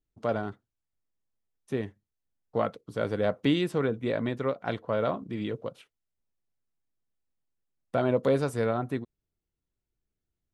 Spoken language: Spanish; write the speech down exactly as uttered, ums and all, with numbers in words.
para, sí, cuatro. O sea, sería pi sobre el diámetro al cuadrado dividido cuatro. También lo puedes hacer a la antigua.